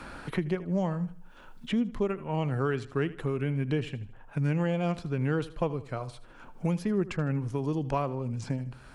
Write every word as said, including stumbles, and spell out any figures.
It could get warm. Jude put on her his greatcoat in addition, and then ran out to the nearest public house, whence he returned with a little bottle in his hand.